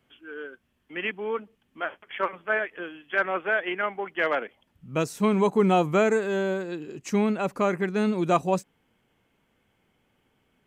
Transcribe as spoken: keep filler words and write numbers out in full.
منی بون شانزده جنازه اینام بو گوری بس هون وکو ناور چون افکار کردن و دخواست